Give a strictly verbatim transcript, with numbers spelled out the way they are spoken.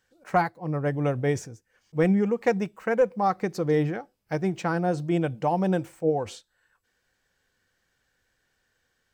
track on a regular basis. When you look at the credit markets of Asia, I think China has been a dominant force